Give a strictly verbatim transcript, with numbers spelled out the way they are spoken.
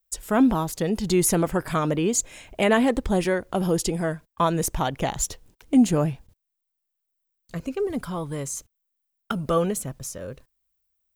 from Boston to do some of her comedies, and I had the pleasure of hosting her on this podcast. Enjoy. I think I'm going to call this a bonus episode